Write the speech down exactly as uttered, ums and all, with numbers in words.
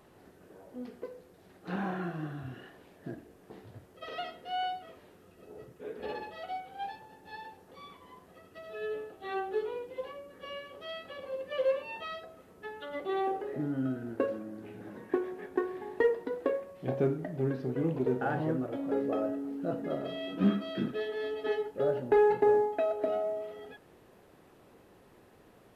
일단 노래 소리는 못했다. 아, 정말 봐.